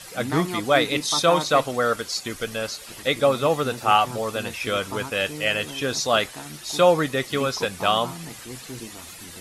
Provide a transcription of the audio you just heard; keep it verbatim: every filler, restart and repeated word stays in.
a goofy way. It's so self-aware of its stupidness. It goes over the top more than it should with it, and it's just like so ridiculous and dumb.